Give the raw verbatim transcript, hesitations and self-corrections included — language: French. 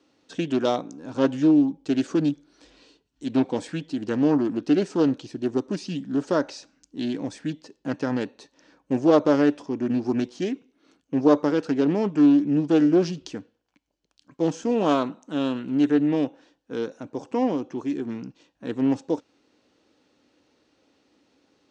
de la radiotéléphonie. Et donc ensuite, évidemment, le, le téléphone qui se développe aussi, le fax, et ensuite Internet. On voit apparaître de nouveaux métiers, on voit apparaître également de nouvelles logiques. Pensons à un événement euh, important, un événement sportif.